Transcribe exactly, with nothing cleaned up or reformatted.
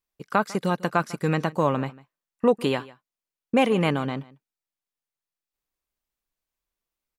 kaksituhattakaksikymmentäkolme. Lukija Meri Nenonen.